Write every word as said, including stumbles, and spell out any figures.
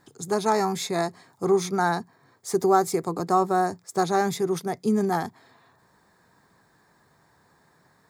Zdarzają się różne sytuacje pogodowe, zdarzają się różne inne